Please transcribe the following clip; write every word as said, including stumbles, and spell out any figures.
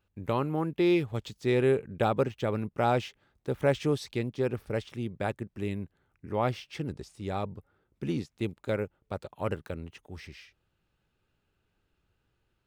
ڈان مانٹے ہۄچھِ ژیرٕ ، ڈابر چَوَنپرٛاش تہٕ فرٛٮ۪شو signature freshly baked plain لَواش چھِنہٕ دٔستِیاب، پلیز تِم کر پتہٕ آرڈر کرنٕچ کوٗشش۔